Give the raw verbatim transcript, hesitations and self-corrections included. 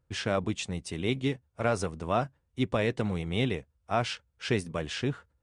больше обычной телеги раза в два и поэтому имели аж шесть больших,